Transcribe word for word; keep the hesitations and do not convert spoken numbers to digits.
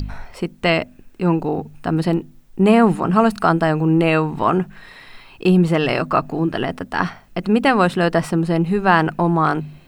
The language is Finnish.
sitten jonkun tämmöisen neuvon? Haluaisitko antaa jonkun neuvon ihmiselle, joka kuuntelee tätä? Että miten voisi löytää semmoisen hyvän oman